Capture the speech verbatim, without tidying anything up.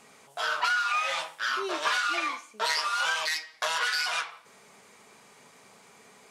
Easy, easy.